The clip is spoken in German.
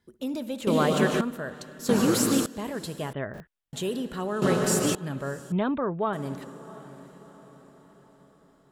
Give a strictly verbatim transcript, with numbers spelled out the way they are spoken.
Individualize your comfort so you sleep better together. J D Power ranks Sleep Number number one in